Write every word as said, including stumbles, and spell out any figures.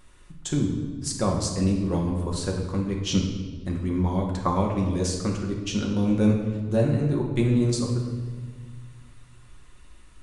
two. Scarce any ground for self-conviction, and remarked hardly less contradiction among them than in the opinions of the